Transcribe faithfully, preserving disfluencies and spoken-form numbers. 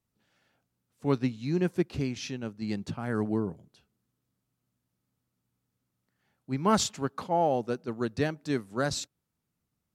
for the unification of the entire world. We must recall that the redemptive rescue